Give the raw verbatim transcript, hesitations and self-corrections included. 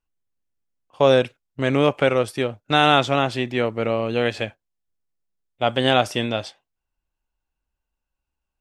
Joder, menudos perros, tío. Nada, nada, son así, tío, pero yo qué sé. La peña de las tiendas.